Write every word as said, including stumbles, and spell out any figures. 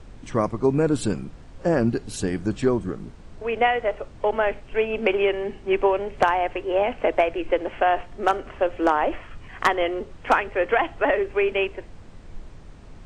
tropical medicine, and Save the Children. We know that almost three million newborns die every year, so babies in the first month of life. And in trying to address those, we need to